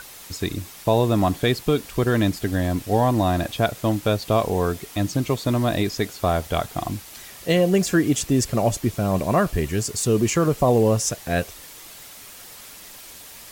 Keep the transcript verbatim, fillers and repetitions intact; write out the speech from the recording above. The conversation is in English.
Follow them on Facebook, Twitter, and Instagram, or online at chat film fest dot org and central cinema eight six five dot com. And links for each of these can also be found on our pages, so be sure to follow us at